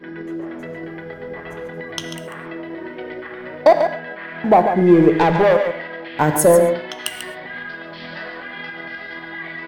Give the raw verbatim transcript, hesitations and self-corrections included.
gbakwunyere abụọ atọ